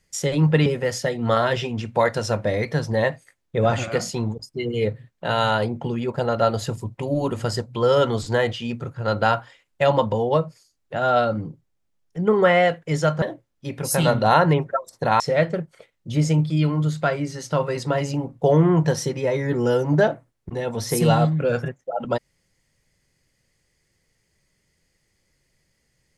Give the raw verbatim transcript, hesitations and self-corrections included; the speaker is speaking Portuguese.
sempre teve essa imagem de portas abertas, né? Eu acho que Aham. assim, você ah, incluir o Canadá no seu futuro, fazer planos, né, de ir para o Canadá é uma boa. Ah, não é exatamente ir para o Sim. Canadá, nem para a Austrália, etcétera. Dizem que um dos países talvez mais em conta seria a Irlanda, né? Você ir lá Sim. para esse lado mais